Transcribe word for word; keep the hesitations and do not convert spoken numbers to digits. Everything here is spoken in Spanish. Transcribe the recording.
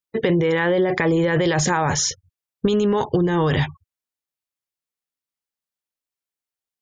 dependerá de la calidad de las habas, mínimo una hora.